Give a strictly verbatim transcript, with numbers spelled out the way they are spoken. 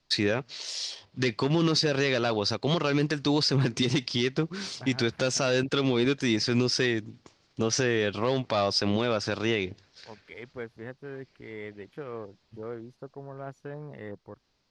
curiosidad de cómo no se riega el agua, o sea, cómo realmente el tubo se mantiene quieto y tú Ajá. estás adentro moviéndote y eso no se, no se rompa o se mueva, se riegue. Ok, pues fíjate de que de hecho yo he visto cómo lo hacen, eh,